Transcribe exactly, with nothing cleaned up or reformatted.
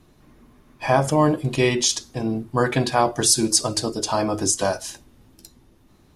Hathorn engaged in mercantile pursuits until the time of his death.